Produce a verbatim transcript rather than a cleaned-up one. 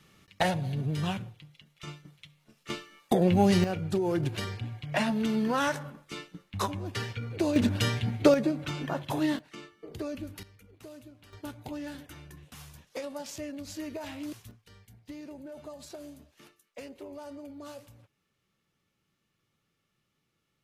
Emma, como é doido. Emma, como é doido, doido, maconha, doido, doido, maconha. Eu acendo um cigarrinho, tiro o meu calção, entro lá no mato.